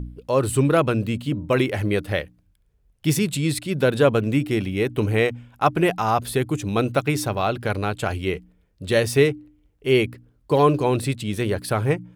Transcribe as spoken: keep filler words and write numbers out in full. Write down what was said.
और ज़ुमराबंदी की बड़ी अहमियत है। किसी चीज़ की दर्जाबंदी के लिए तुम्हें अपने आप से कुछ मंतकी सवाल करना चाहिए, जैसे एक कौन कौन सी चीज़ें यकसा हैं।